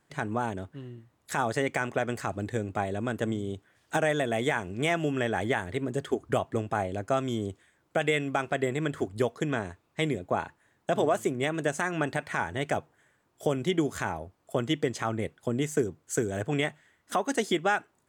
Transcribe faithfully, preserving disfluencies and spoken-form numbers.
ทันว่าเนาะข่าวอาชญากรรมกลายเป็นข่าวบันเทิงไปแล้วมันจะมีอะไรหลายๆอย่างแง่มุมหลายๆอย่างที่มันจะถูกดรอปลงไปแล้วก็มีประเด็นบางประเด็นที่มันถูกยกขึ้นมาให้เหนือกว่าแล้วผมว่าสิ่งนี้มันจะสร้างบรรทัดฐานให้กับคนที่ดูข่าวคนที่เป็นชาวเน็ตคนที่สืบสื่ออะไรพวกนี้เขาก็จะคิดว่า